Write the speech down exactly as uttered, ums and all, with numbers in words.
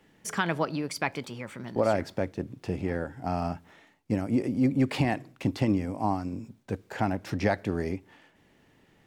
It's kind of what you expected to hear from him. What I expected to hear. Uh, you know, you, you, you can't continue on the kind of trajectory